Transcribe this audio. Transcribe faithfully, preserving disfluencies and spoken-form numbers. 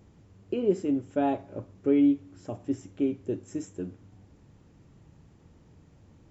it is in fact a pretty sophisticated system